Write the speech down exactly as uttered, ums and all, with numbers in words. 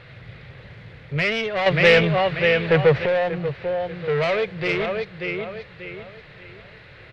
Many of Many them, of them they performed, performed heroic deeds, heroic deeds